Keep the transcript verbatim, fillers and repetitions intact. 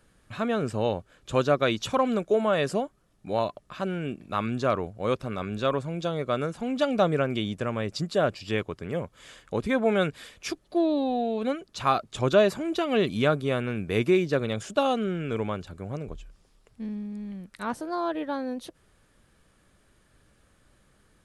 하면서 저자가 이 철없는 꼬마에서 뭐 한 남자로, 어엿한 남자로 성장해가는 성장담이라는 게 이 드라마의 진짜 주제거든요. 어떻게 보면 축구는 자, 저자의 성장을 이야기하는 매개이자 그냥 수단으로만 작용하는 거죠. 음, 아스널이라는 축